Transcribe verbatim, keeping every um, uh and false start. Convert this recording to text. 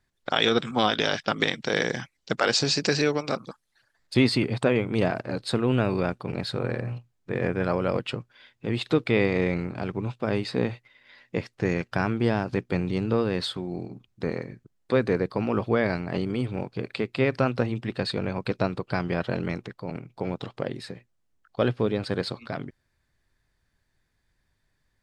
Hay otras modalidades también. ¿Te, te parece si te sigo contando? Sí, sí, está bien. Mira, eh, solo una duda con eso de, de, de la bola ocho. He visto que en algunos países este, cambia dependiendo de su, de, pues, de, de cómo lo juegan ahí mismo. ¿Qué, qué, qué tantas implicaciones o qué tanto cambia realmente con, con otros países? ¿Cuáles podrían ser esos cambios?